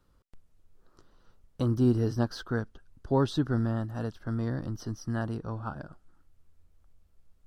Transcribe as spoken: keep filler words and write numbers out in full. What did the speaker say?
Indeed, his next script, "Poor Superman", had its premiere in Cincinnati, Ohio.